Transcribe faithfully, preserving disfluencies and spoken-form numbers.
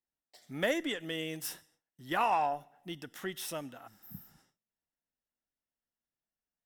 Maybe it means y'all need to preach sometime.